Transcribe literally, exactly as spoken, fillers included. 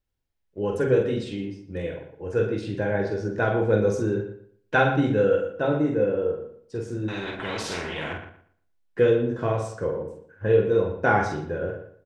我这个地区没有，我这个地区大概就是大部分都是当地的当地的就是超市啊，跟 Costco，还有这种大型的。